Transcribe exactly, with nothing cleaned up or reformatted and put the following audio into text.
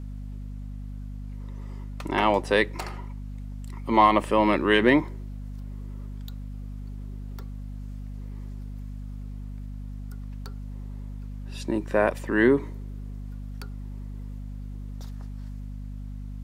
Now we'll take the monofilament ribbing, sneak that through,